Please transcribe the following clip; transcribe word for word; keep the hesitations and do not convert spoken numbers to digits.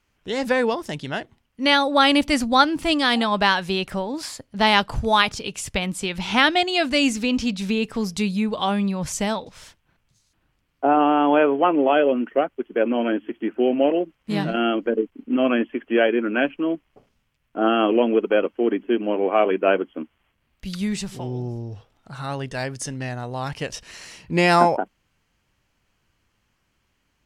Yeah, very well, thank you, mate. Now, Wayne, if there's one thing I know about vehicles, they are quite expensive. How many of these vintage vehicles do you own yourself? Uh, we have one Leyland truck, which is about nineteen sixty-four model, yeah. uh, about a nineteen sixty-eight International, uh, along with about a forty-two model Harley Davidson. Beautiful. Ooh, a Harley Davidson, man, I like it. Now...